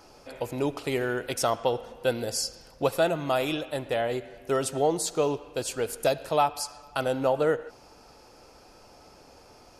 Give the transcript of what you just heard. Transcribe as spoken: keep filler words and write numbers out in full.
of no clearer example than this. Within a mile in Derry, there is one school that's roof did collapse and another